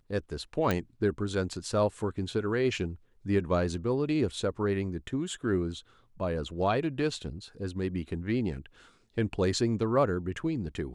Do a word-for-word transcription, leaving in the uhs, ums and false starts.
At this point, there presents itself for consideration the advisability of separating the two screws by as wide a distance as may be convenient and placing the rudder between the two.